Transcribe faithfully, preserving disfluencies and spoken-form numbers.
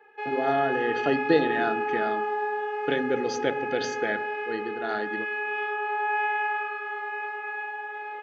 Manuale, fai bene anche a prenderlo step per step, poi vedrai di